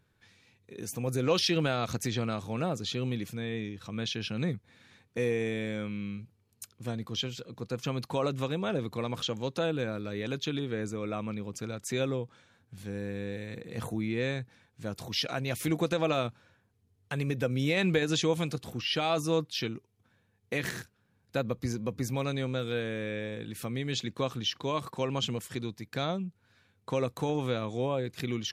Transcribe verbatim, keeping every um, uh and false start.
זאת אומרת, זה לא שיר מהחצי שנה האחרונה, זה שיר מלפני חמש, שש שנים. ואני חושב, כותב שם את כל הדברים האלה, וכל המחשבות האלה על הילד שלי, ואיזה עולם אני רוצה להציע לו, ואיך הוא יהיה, והתחושה, אני אפילו כותב על ה... אני מדמיין באיזשהו אופן את התחושה הזאת של איך, אתה יודע, בפז... בפזמון אני אומר, לפעמים יש לי כוח לשכוח, כל מה שמפחיד אותי כאן, כל הקור והרוע יתחילו